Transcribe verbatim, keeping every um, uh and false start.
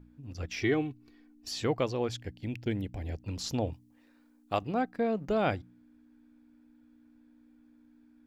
Зачем? Все казалось каким-то непонятным сном. Однако, да,